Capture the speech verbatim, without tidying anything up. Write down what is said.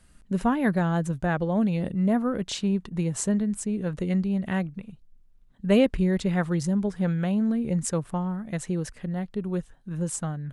The fire gods of Babylonia never achieved the ascendancy of the Indian Agni. They appear to have resembled him mainly insofar as he was connected with the sun.